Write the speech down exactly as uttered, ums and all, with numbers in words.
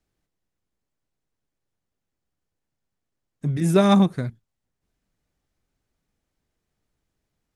É bizarro, cara.